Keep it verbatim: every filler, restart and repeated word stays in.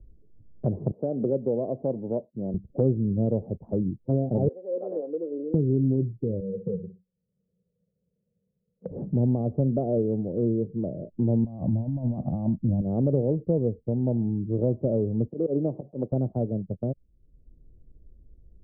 انا حرفيا بجد والله اثر ببقى يعني كويس انها راحت حقيقي. انا عايز يعملوا ايه غير مود ما هم عشان بقى يوم ايه ما هم ما هم يعني عملوا غلطه، بس هم مش غلطه قوي، هم كانوا قايلين حتى مكانها حاجه، انت فاهم.